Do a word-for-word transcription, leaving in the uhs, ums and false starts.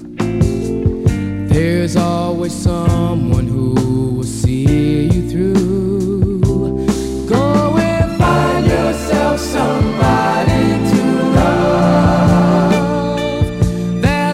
There's always someone who will see you through. Go and find yourself somebody to love.